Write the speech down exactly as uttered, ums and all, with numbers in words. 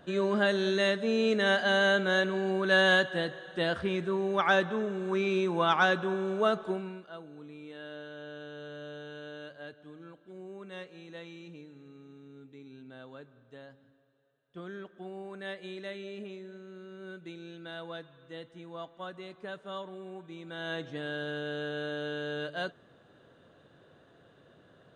أيها الذين آمنوا لا تتخذوا عدوي وعدوكم أولياء تلقون إليهم بالمودة تلقون إليهم بالمودة وقد كفروا بما جاءكم